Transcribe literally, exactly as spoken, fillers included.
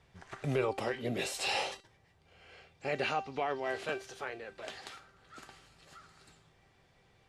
The middle part you missed. I had to hop a barbed wire fence to find it, but